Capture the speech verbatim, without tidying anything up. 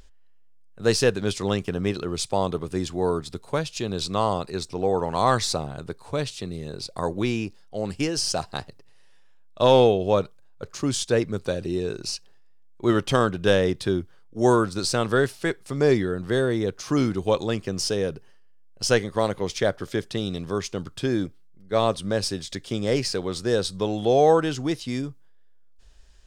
They said that Mister Lincoln immediately responded with these words, "The question is not, is the Lord on our side? The question is, are we on His side?" Oh, what a true statement that is. We return today to words that sound very familiar and very uh, true to what Lincoln said. Second Chronicles chapter fifteen and verse number two, God's message to King Asa was this, "The Lord is with you,